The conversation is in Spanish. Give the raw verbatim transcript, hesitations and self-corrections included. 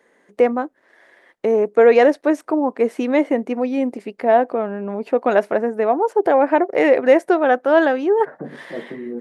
tema, eh, pero ya después como que sí me sentí muy identificada con mucho con las frases de: "Vamos a trabajar, eh, de esto para toda la vida".